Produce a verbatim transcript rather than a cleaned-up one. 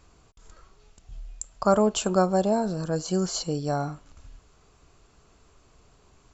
короче говоря заразился я